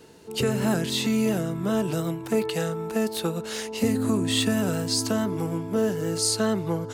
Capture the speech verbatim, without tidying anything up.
که هرچیم الان بگم به تو یه گوشه از تموم حسم و